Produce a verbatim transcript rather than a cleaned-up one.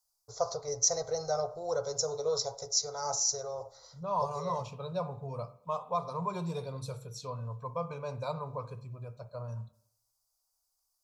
il fatto che se ne prendano cura, pensavo che loro si affezionassero No, o no, no, ci che... prendiamo cura. Ma guarda, non voglio dire che non si affezionino, probabilmente hanno un qualche tipo di attaccamento.